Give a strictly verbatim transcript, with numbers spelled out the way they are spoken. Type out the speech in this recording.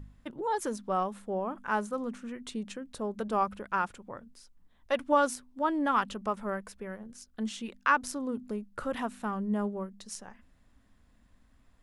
It was as well, for, as the literature teacher told the doctor afterwards, it was one notch above her experience, and she absolutely could have found no word to say.